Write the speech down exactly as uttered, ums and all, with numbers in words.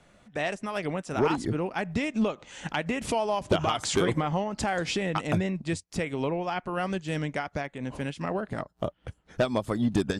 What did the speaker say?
bad. It's not like I went to the what hospital. I did look. I did fall off the, the box, hospital. scrape my whole entire shin, and then just take a little lap around the gym and got back in and finished my workout. Uh, that motherfucker, you did that